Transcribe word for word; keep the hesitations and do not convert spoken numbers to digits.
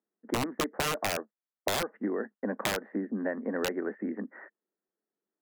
games they play are far fewer in a college season than in a regular season.